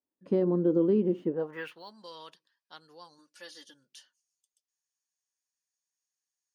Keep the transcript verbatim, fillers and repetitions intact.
came under the leadership of just one board and one president.